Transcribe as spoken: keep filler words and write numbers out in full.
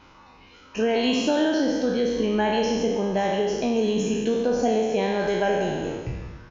Realizó los estudios primarios y secundarios en el Instituto Salesiano de Valdivia.